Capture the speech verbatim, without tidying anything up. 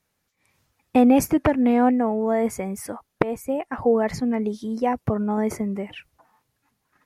En este torneo no hubo descenso, pese a jugarse una liguilla por no descender.